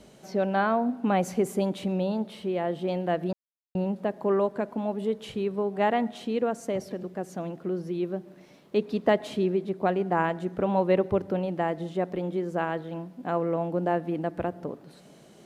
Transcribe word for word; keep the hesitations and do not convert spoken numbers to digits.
Mais recentemente, a Agenda vinte trinta coloca como objetivo garantir o acesso à educação inclusiva, equitativa e de qualidade, promover oportunidades de aprendizagem ao longo da vida para todos.